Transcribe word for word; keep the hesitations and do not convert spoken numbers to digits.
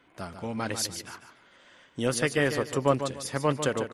다고 말했습니다. 이어세계에서 두 번째, 세 번째로